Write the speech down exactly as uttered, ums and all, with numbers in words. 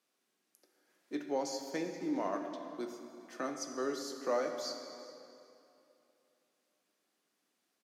It was faintly marked with transverse stripes